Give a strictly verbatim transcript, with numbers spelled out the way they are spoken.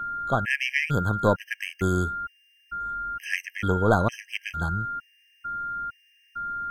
ก่อนเห็นทำตัวดีรู้แหละว่านั้น